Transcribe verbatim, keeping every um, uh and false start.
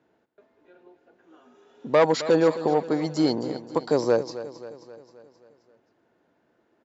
Бабушка легкого поведения показать.